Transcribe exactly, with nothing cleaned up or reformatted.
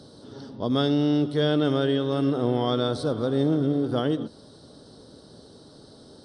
ومن كان مريضا أو على سفر فعد